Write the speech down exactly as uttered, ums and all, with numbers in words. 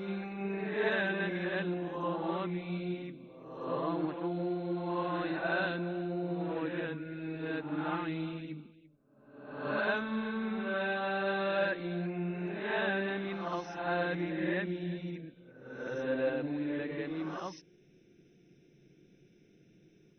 كان من المقربين روح وريحان وجنة نعيم وأما إن كان من أصحاب اليمين فسلام لك من أصحاب